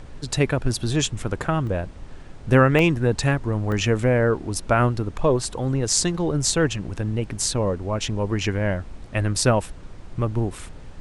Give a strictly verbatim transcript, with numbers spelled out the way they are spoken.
to take up his position for the combat. There remained in the taproom where Javert was bound to the post only a single insurgent with a naked sword watching over Javert and himself, Mabeuf.